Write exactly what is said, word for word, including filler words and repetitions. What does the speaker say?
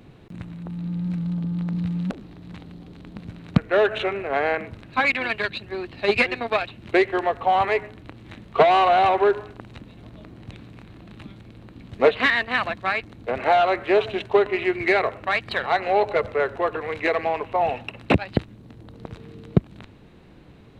Dirksen and... How are you doing on Dirksen, Ruth? Are you getting him or what? Speaker McCormick, Carl Albert, Mister And Halleck, right? And Halleck, just as quick as you can get them. Right, sir. I can walk up there quicker than we can get them on the phone. Right.